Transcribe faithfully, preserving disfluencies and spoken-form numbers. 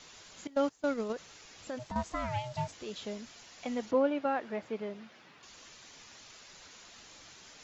Siloso Road, Sentosa Ranger Station, and the Boulevard Residence.